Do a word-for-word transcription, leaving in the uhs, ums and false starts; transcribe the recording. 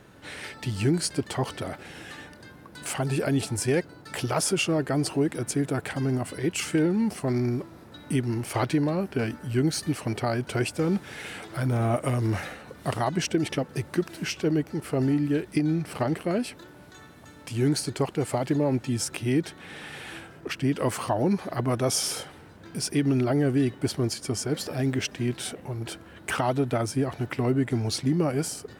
Die jüngste Tochter fand ich eigentlich ein sehr klassischer, ganz ruhig erzählter Coming-of-Age-Film von eben Fatima, der jüngsten von drei Töchtern, einer ähm, arabischstämmigen, ich glaube ägyptischstämmigen Familie in Frankreich. Die jüngste Tochter Fatima, um die es geht, steht auf Frauen, aber das ist eben ein langer Weg, bis man sich das selbst eingesteht. Und gerade da sie auch eine gläubige Muslima ist,